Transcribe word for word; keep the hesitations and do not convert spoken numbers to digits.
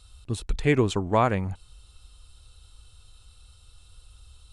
Those potatoes are rotting.